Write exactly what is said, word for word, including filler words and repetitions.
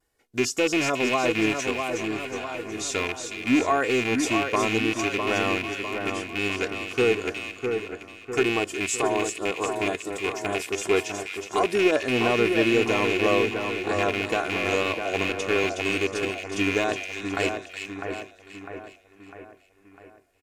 This doesn't have a live neutral, so you are able to bond the neutral to the ground, which means that you could or could pretty much install it or connect it to a transfer switch. I'll do that in another video down the road. I haven't gotten uh, all the materials needed to do that. I, I, I,